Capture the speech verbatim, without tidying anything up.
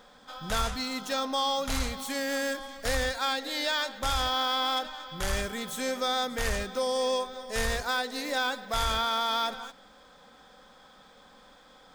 نبی جمالی تو ای علی اکبر، مری تو و مدو ای علی اکبر.